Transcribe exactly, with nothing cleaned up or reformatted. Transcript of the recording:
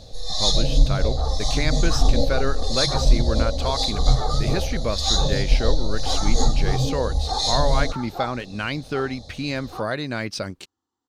Published, titled, The Campus Confederate Legacy We're Not Talking About. The History Buffs for today's show were Rick Sweet and Jay Swords. R O I can be found at nine thirty p.m. Friday nights on